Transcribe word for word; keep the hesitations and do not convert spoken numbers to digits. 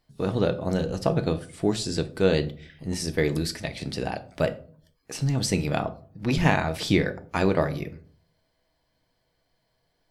Well, hold up. On the, the topic of forces of good, and this is a very loose connection to that, but something I was thinking about. We have here, I would argue,